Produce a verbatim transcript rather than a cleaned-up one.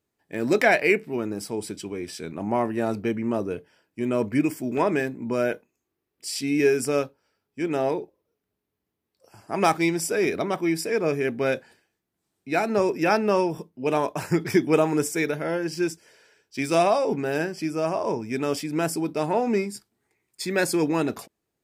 And look at April in this whole situation, Omarion's baby mother. You know, beautiful woman, but she is a, you know, I'm not gonna even say it. I'm not gonna even say it out here, but y'all know, y'all know what I'm, what I'm gonna say to her. It's just, she's a hoe, man. She's a hoe. You know, she's messing with the homies. She messing with one of the